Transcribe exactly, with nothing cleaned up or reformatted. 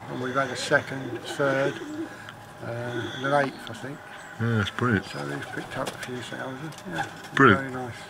And we've had a second, third, uh, and an eighth, I think. Yeah, that's brilliant. So they've picked up a few thousand. Yeah, brilliant. Very nice.